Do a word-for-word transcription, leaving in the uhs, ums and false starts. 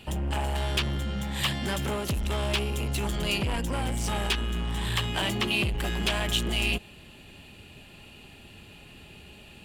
Напротив твои темные глаза, они как мрачные